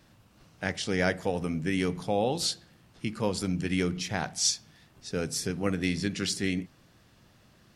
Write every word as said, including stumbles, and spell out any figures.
Actually, I call them video calls. He calls them video chats. So it's one of these interesting